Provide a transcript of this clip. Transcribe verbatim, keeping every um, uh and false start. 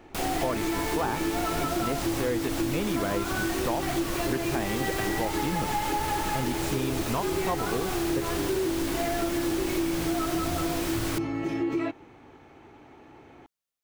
Bodies are flat, it's necessary that many rays be stopped, retained and locked in them, and it seems not probable that